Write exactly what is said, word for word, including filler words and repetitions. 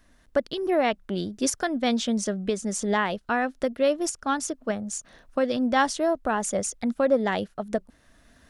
But indirectly, these conventions of business life are of the gravest consequence for the industrial process and for the life of the